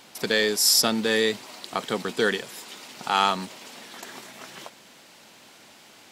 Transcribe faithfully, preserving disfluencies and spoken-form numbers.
Today is Sunday, October thirtieth. Um,